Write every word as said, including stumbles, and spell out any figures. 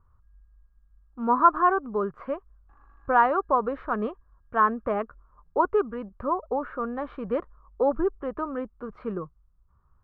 মহাভারত বলছে, প্রায়োপবেশনে প্রাণত্যাগ অতি বৃদ্ধ ও সন্ন্যাসীদের অভিপ্রেত মৃত্যু ছিল।